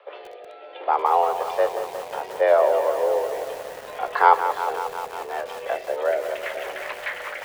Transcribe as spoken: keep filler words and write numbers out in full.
by my own decision, I still overruled, accomplished, and that's, that's a real